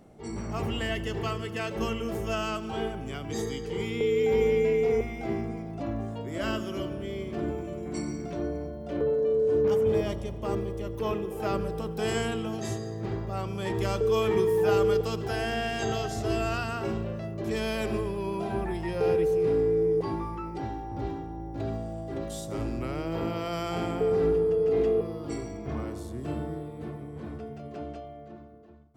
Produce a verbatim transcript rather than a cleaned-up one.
Αυλαία και πάμε και ακολουθάμε μια μυστική διαδρομή. Αυλαία και πάμε και ακολουθάμε το τέλος. Πάμε και ακολουθάμε το τέλος σαν καινούργια αρχή. Ξανά μαζί.